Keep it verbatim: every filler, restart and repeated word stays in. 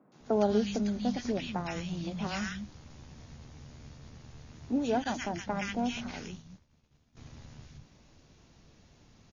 ตัวลิฟต์ตรงนี้ก็จะเปลี่ยนไปเห็นไหมคะนี่คือลักษณะของการแก้ไข